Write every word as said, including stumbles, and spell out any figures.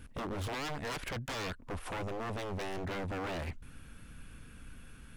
It was long after dark before the moving van drove away.